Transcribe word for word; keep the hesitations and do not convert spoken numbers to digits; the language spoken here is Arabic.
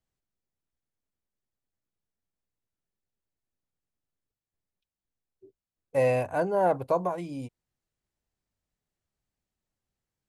آه، انا بطبعي